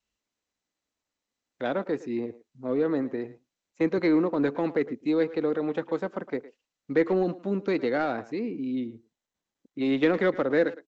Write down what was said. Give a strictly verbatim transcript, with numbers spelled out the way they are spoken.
Claro que sí, obviamente. Siento que uno cuando es competitivo es que logra muchas cosas porque ve como un punto de llegada, ¿sí? Y, y yo no quiero perder.